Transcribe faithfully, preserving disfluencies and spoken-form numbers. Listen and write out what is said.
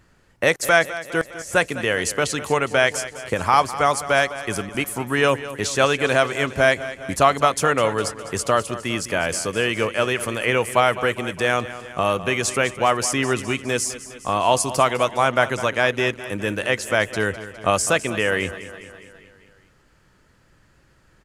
X Factor secondary, especially quarterbacks. Can Hobbs bounce back? Is it for real? Is Shelley going to have an impact? We talk about turnovers. It starts with these guys. So there you go. Elliott from the eight oh five breaking it down. Uh, biggest strength, wide receivers, weakness. Uh, also talking about linebackers like I did. And then the X Factor uh, secondary.